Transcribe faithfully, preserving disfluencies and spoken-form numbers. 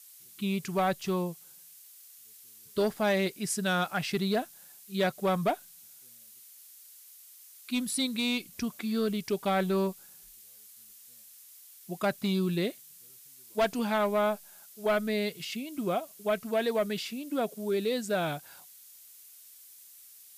kiitwacho Tofae Isna Ashria, ya kwamba kimsingi tukio litokalo wakati ule watu hawa wameshindwa, watu wale wameshindwa kueleza